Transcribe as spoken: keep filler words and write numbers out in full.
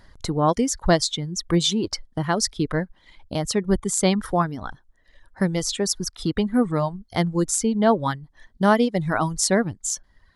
To all these questions, Brigitte, the housekeeper, answered with the same formula. Her mistress was keeping her room and would see no one, not even her own servants.